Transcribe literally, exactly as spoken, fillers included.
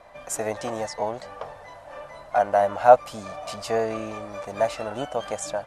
seventeen years old, and I'm happy to join the National Youth Orchestra